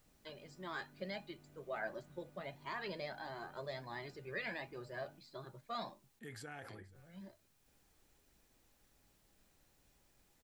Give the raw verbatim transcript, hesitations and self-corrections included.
is not connected to the wireless. The whole point of having a, uh, a landline is if your internet goes out, you still have a phone. Exactly.